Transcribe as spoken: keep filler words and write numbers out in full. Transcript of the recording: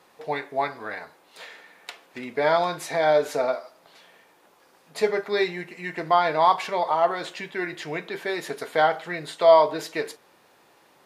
zero point one gram. The Balance has uh, typically you, you can buy an optional R S two thirty-two interface. It's a factory install. This gets